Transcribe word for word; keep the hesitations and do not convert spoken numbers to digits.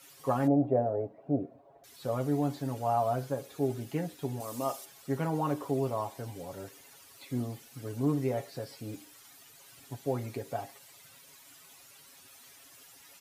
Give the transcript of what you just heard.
Grinding generates heat. So every once in a while, as that tool begins to warm up, you're going to want to cool it off in water to remove the excess heat before you get back